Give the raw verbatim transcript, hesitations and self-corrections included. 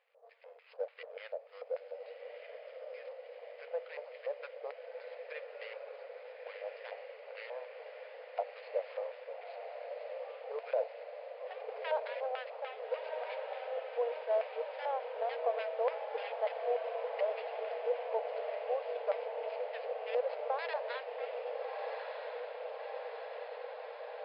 para a